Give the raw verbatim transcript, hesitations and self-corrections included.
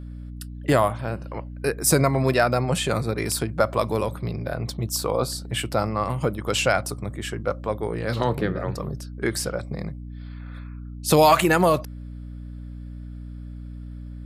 Ja, hát szerintem amúgy Ádám most jön az a rész, hogy beplagolok mindent, mit szólsz, és utána hagyjuk a srácoknak is, hogy beplagolják okay, mindent, bro. Amit ők szeretnének. Szóval aki nem alatt